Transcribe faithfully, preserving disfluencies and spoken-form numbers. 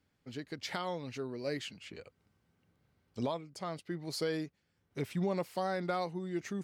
It could challenge your relationship. A lot of the times people say, if you want to find out who your true